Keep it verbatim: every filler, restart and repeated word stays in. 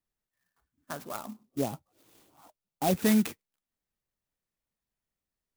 as well. Yeah. I think